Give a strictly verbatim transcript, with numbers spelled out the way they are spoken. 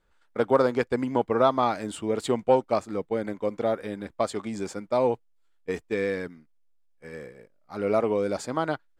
Recuerden que este mismo programa en su versión podcast lo pueden encontrar en espacio quince centavos este, eh, a lo largo de la semana.